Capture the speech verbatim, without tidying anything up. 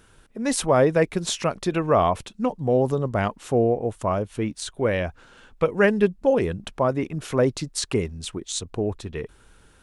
In this way they constructed a raft not more than about four or five feet square, but rendered buoyant by the inflated skins which supported it.